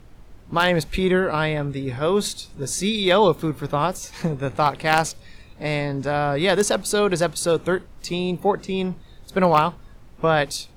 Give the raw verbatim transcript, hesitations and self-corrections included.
My name is Peter. I am the host, the C E O of Food for Thoughts, the Thoughtcast. And uh, yeah, this episode is episode thirteen, fourteen. It's been a while, but